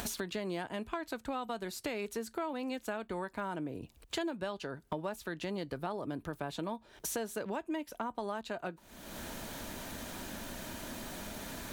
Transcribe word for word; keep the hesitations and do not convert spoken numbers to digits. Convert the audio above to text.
West Virginia and parts of twelve other states is growing its outdoor economy. Jenna Belcher, a West Virginia development professional, says that what makes Appalachia a